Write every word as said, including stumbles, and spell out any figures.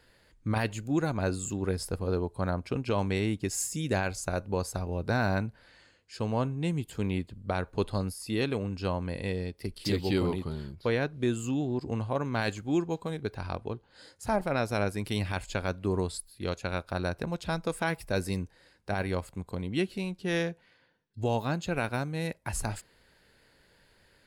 مجبورم از زور استفاده بکنم، چون جامعه‌ای که سی درصد باسوادن شما نمیتونید بر پتانسیل اون جامعه تکیه, تکیه بکنید. بکنید باید به زور اونها رو مجبور بکنید به تحول. صرف نظر از اینکه این حرف چقدر درست یا چقدر غلطه، ما چند تا فکت از این دریافت میکنیم. یکی این که واقعا چه رقم اسف